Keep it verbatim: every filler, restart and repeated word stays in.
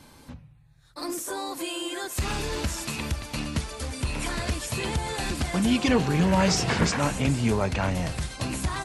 When are you gonna realize that he's not into you like I am?